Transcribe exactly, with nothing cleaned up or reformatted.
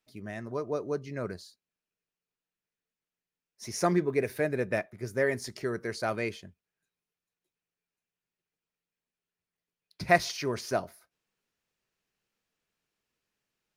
you, man. What what what'd you notice? See, some people get offended at that because they're insecure with their salvation. Test yourself.